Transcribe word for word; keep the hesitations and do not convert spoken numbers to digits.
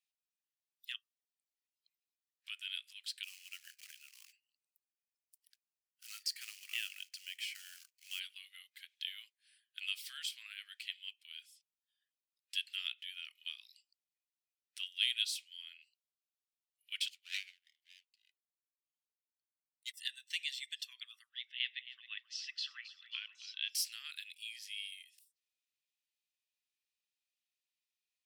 Yep. But then it looks good on whatever you're putting it on. And that's kind of what yeah. I wanted to make sure my logo could do. And the first one I ever came up with did not do that well. The latest one, which is and the thing is, you've been talking about the revamping for like six or eight months. It's not an easy